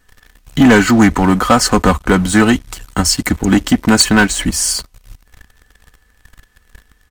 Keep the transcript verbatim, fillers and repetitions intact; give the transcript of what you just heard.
Il a joué pour le Grasshopper Club Zurich ainsi que pour l'équipe nationale suisse.